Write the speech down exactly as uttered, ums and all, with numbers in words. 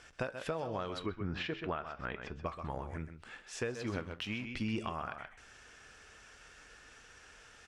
That fellow I was with in the ship last night, said Buck Mulligan, says you have G P I.